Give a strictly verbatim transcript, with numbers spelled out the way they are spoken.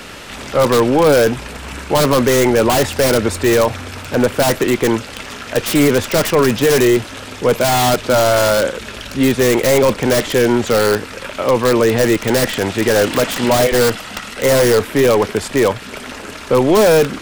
over wood, one of them being the lifespan of the steel and the fact that you can achieve a structural rigidity without uh, using angled connections or overly heavy connections. You get a much lighter, airier feel with the steel. The wood